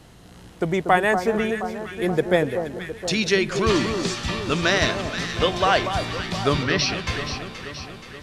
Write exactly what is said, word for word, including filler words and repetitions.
to be financially independent. T J Cruz, the man, the life, the mission.